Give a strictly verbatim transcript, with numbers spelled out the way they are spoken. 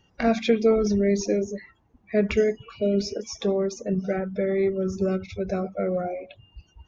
After those races, Hedrick closed its doors and Bradbury was left without a ride.